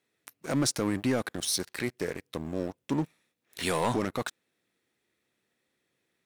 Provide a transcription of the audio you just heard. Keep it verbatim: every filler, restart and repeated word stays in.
M S Taudin diagnostiset kriteerit on muuttunut. Joo. Vuonna